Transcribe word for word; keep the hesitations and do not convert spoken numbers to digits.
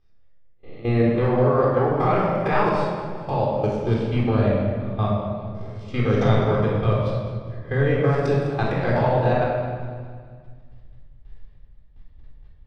And there were, there were about a thousand called with the Speedway, um, Speedway trying to work in post. Very impressive. I think I called that.